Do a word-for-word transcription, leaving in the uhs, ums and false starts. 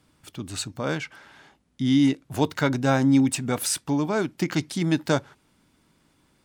тут засыпаешь. И вот когда они у тебя всплывают, ты какими-то